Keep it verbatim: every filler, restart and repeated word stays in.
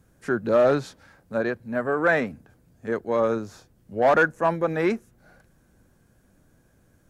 Sure does that it never rained. It was watered from beneath,